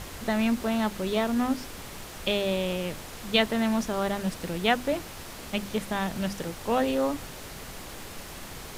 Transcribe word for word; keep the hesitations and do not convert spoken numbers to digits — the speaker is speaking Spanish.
también pueden apoyarnos. Eh, ya tenemos ahora nuestro Yape, aquí está nuestro código.